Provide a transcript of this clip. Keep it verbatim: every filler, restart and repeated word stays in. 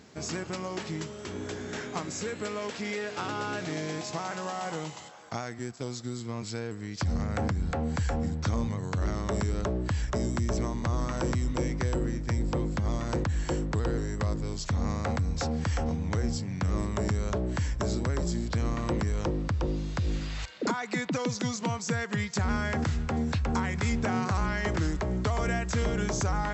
I'm sipping low key. I'm sipping low key at Onyx, find a rider. I get those goosebumps every time, yeah. You come around, yeah. You ease my mind, you make everything feel fine. Worry about those comments, I'm way too numb, yeah. It's way too dumb, yeah. I get those goosebumps every time. I need the Heimlich, throw that to the side.